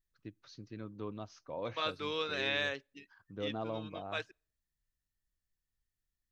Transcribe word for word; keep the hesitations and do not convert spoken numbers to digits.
tipo, sentindo dor nas Uma costas, no dor, peito, né? E, dor e na tu não, não lombar. faz.